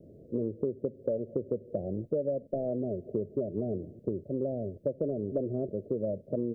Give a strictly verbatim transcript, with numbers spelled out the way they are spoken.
หนึ่งสี่สิบสองสี่สิบสามเจ้าว่าตาไม่เขียดหยาดนั่นสี่ทำลายเพราะฉะนั้นปัญหาก็คือว่า